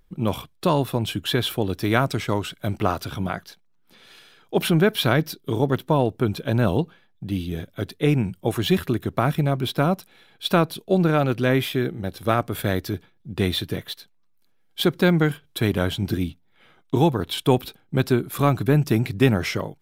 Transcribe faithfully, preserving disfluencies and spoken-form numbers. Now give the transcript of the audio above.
nog tal van succesvolle theatershows en platen gemaakt. Op zijn website robert paul punt n l, die uit één overzichtelijke pagina bestaat, staat onderaan het lijstje met wapenfeiten deze tekst. September tweeduizend drie. Robert stopt met de Frank Wentink Dinnershow.